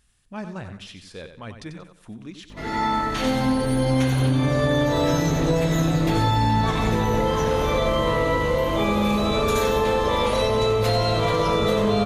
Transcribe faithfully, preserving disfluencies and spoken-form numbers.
My lamb, she said, my dear foolish bird.